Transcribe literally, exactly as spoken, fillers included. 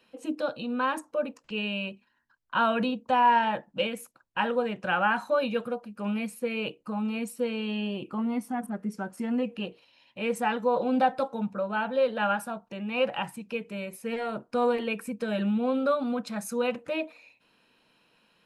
éxito y más porque ahorita es algo de trabajo y yo creo que con ese, con ese, con esa satisfacción de que es algo, un dato comprobable, la vas a obtener, así que te deseo todo el éxito del mundo, mucha suerte